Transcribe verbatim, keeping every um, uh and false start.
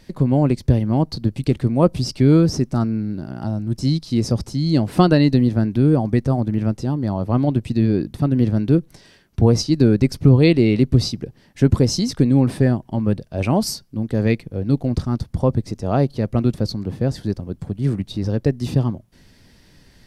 Comment on l'expérimente depuis quelques mois, puisque c'est un, un outil qui est sorti en fin d'année deux mille vingt-deux, en bêta en deux mille vingt et un, mais vraiment depuis de, fin deux mille vingt-deux, pour essayer d'explorer les, les possibles. Je précise que nous, on le fait en mode agence, donc avec euh, nos contraintes propres, et cetera, et qu'il y a plein d'autres façons de le faire. Si vous êtes en mode produit, vous l'utiliserez peut-être différemment.